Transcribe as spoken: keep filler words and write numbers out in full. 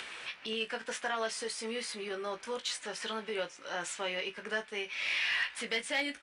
И как-то старалась все семью, семью, но творчество все равно берет свое. И когда ты тебя тянет